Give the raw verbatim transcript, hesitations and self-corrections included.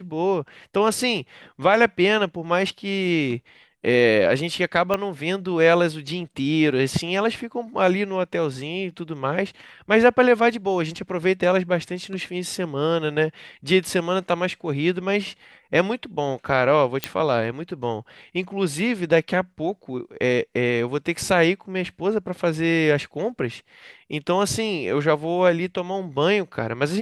boa. Então, assim, vale a pena, por mais que é, a gente acaba não vendo elas o dia inteiro, assim, elas ficam ali no hotelzinho e tudo mais, mas dá pra levar de boa. A gente aproveita elas bastante nos fins de semana, né? Dia de semana tá mais corrido, mas é muito bom, cara. Ó, vou te falar, é muito bom. Inclusive, daqui a pouco é, é, eu vou ter que sair com minha esposa pra fazer as compras. Então, assim, eu já vou ali tomar um banho, cara. Mas